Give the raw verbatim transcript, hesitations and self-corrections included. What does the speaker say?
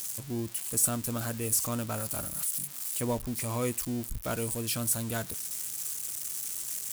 بود به سمت محل اسکان برادرم رفتیم که با پوکه های توپ برای خودشان سنگرد